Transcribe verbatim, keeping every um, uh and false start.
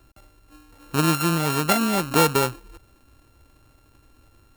вынужденное ожидание годо